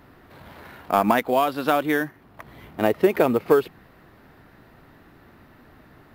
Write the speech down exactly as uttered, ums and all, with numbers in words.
Uh, Mike Waz is out here, and I think I'm the first